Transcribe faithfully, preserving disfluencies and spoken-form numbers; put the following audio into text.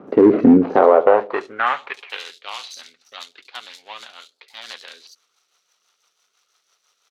Mutations, however, did not deter Dawson from becoming one of Canada's